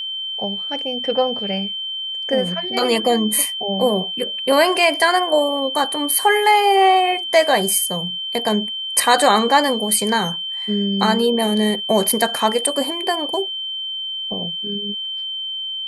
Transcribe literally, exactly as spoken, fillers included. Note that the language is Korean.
어, 하긴 그건 그래. 그 응. 난 설레긴 약간, 한데, 어, 어, 여, 여행 계획 짜는 거가 좀 설렐 때가 있어. 약간 자주 안 가는 곳이나 음, 아니면은, 어, 진짜 가기 조금 힘든 곳? 어. 음.